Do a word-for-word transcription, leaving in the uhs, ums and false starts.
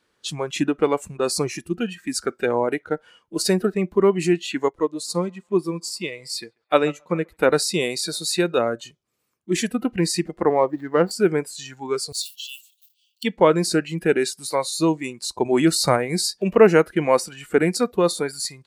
Mantido pela Fundação Instituto de Física Teórica, o centro tem por objetivo a produção e difusão de ciência, além de conectar a ciência à sociedade. O Instituto, a princípio, promove diversos eventos de divulgação científica que podem ser de interesse dos nossos ouvintes, como o YouScience, um projeto que mostra diferentes atuações dos cientistas